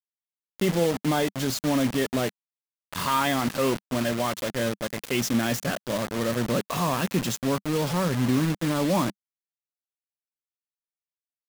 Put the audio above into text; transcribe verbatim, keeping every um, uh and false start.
people might just want to get, like, high on hope when they watch, like, a like a Casey Neistat vlog or whatever, be like, oh, I could just work real hard and do anything I want.